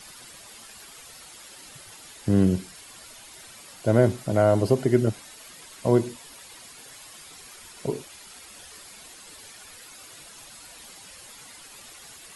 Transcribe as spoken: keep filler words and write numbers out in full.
امم تمام، انا انبسطت جدا. أول